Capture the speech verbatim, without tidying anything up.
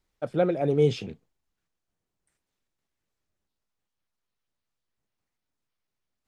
افلام الانيميشن.